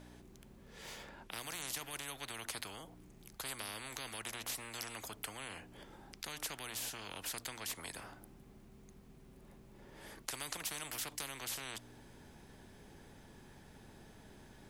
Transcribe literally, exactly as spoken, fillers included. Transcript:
아무리 잊어버리려고 노력해도 그의 마음과 머리를 짓누르는 고통을 떨쳐버릴 수 없었던 것입니다. 그만큼 죄는 무섭다는 것을